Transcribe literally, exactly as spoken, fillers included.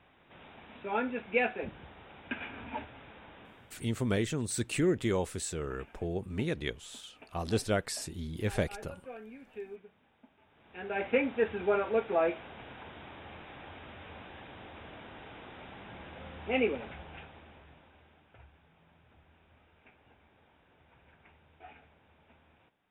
So I'm just guessing. Information Security Officer på Medius. Alldeles strax i effekten. I looked on YouTube and I think this is what it looked like. Anyway.